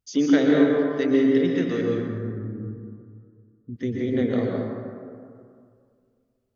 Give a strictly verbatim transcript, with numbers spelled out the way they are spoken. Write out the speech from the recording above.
cinco aí eu tentei trinta e dois. Não tem bem legal.